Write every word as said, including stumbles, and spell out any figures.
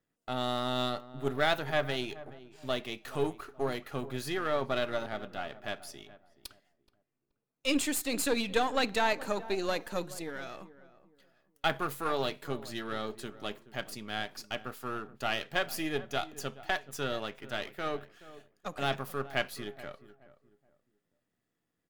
Uh, would rather have a, like, a Coke or a Coke Zero, but I'd rather have a Diet Pepsi. Interesting. So you don't like Diet Coke, but you like Coke Zero. I prefer, like, Coke Zero to, like, Pepsi Max. I prefer Diet Pepsi to, di- to, pe- to like, Diet Coke. Okay. And I prefer Pepsi to Coke.